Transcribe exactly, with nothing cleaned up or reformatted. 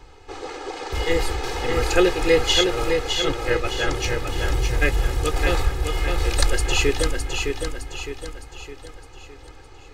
Yes, mortality glitch, glitch, I don't care about them, care about them, look out, look out, it's best to shoot him, best to shoot him, best to shoot him, best to shoot him, best to shoot him.